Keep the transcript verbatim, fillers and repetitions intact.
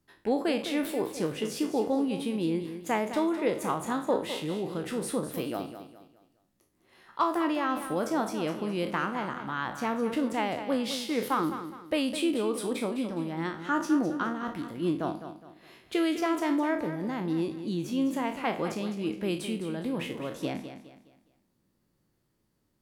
不会支付九十七户公寓居民在周日早餐后食物和住宿的费用。澳大利亚佛教界呼吁达赖喇嘛加入正在为释放被拘留足球运动员哈基姆·阿拉比的运动。这位家在墨尔本的难民已经在泰国监狱被拘留了六十多天。